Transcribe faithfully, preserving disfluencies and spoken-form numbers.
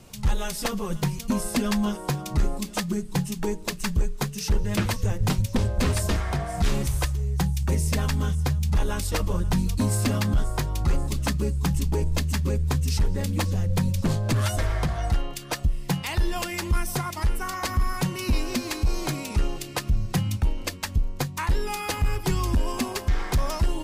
Alasabodi isioma, bekutu bekutu bekutu bekutu, show them you got the kokosi. Yes, isioma, alasabodi isioma, bekutu bekutu bekutu bekutu, show them you got the kokosi. Elohim Sabatani, I love you. Oh.